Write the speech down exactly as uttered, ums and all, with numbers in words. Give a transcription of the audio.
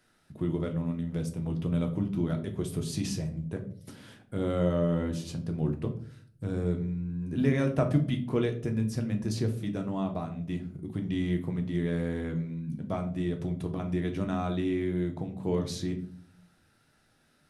in cui il governo non investe molto nella cultura, e questo si sente, eh, si sente molto. Um, le realtà più piccole tendenzialmente si affidano a bandi, quindi come dire bandi, appunto, bandi regionali, concorsi.